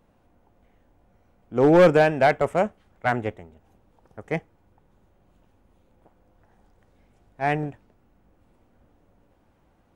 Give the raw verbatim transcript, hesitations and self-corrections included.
lower than that of a ramjet engine. Okay. And